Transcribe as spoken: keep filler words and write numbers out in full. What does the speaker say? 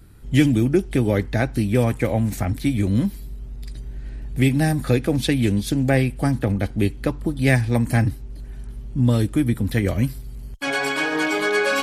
Dân biểu Đức kêu gọi trả tự do cho ông Phạm Chí Dũng. Việt Nam khởi công xây dựng sân bay quan trọng đặc biệt cấp quốc gia Long Thành. Mời quý vị cùng theo dõi.